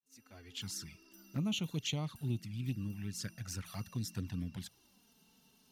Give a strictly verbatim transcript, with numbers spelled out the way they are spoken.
Цікаві часи. На наших очах у Литві відновлюється екзархат Константинопольського.